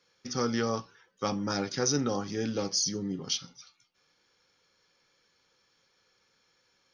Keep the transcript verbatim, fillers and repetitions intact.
ایتالیا و مرکز ناحیه لاتزیو میباشد.